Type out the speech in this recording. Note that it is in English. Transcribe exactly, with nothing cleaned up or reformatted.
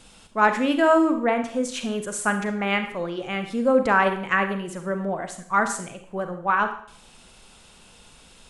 Rodrigo rent his chains asunder manfully, and Hugo died in agonies of remorse and arsenic with a wild